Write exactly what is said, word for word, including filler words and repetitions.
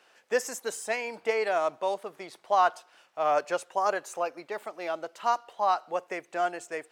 This is the same data on both of these plots, uh, just plotted slightly differently. On the top plot, what they've done is they've